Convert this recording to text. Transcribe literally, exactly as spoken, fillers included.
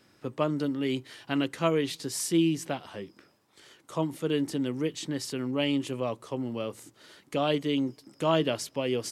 abundantly and the courage to seize that hope, confident in the richness and range of our commonwealth. Guiding, guide us by your